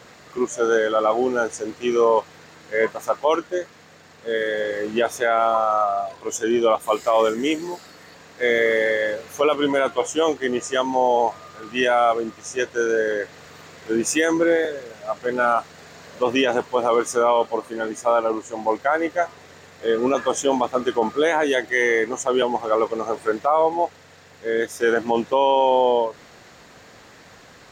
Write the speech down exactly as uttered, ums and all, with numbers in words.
cruce de la laguna en sentido eh, Tazacorte. Eh, ya se ha procedido al asfaltado del mismo. Eh, fue la primera actuación que iniciamos el día veintisiete de, de diciembre, apenas dos días después de haberse dado por finalizada la erupción volcánica. Eh, una actuación bastante compleja, ya que no sabíamos a lo que nos enfrentábamos. Eh, se desmontó